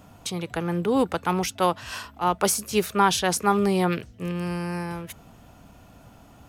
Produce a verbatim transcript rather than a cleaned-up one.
Очень рекомендую, потому что, посетив наши основные